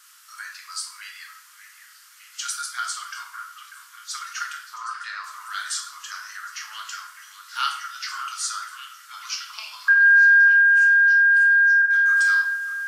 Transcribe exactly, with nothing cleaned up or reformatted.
of anti-Muslim media. Just this past October, somebody tried to burn down a Radisson hotel here in Toronto after the Toronto Sun published a column